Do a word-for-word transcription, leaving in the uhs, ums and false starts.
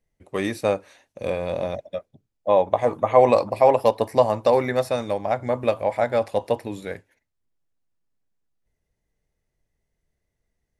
كويسة. اه آه، بحب بحاول بحاول اخطط لها. انت قول لي مثلا لو معاك مبلغ او حاجة هتخطط له ازاي؟